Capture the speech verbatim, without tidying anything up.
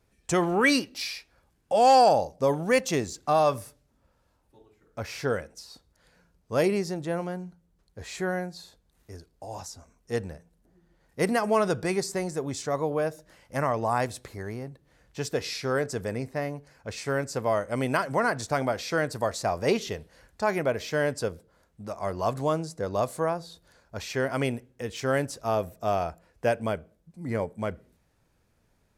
to reach all the riches of assurance. Ladies and gentlemen, assurance is awesome, isn't it? Isn't that one of the biggest things that we struggle with in our lives, period? Just assurance of anything, assurance of our, I mean, not, we're not just talking about assurance of our salvation. We're talking about assurance of the, our loved ones, their love for us. Assur, I mean, assurance of uh, that my, you know, my